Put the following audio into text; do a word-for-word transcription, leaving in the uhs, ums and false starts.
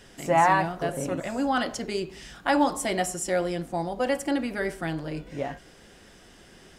things, exactly. You know? That's sort of, and we want it to be, I won't say necessarily informal, but it's going to be very friendly. Yeah.